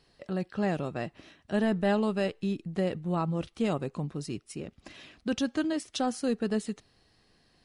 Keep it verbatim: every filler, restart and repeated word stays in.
Leclerove, Rebelove i de Boismortieove kompozicije. Do četrnaest časova i pedeset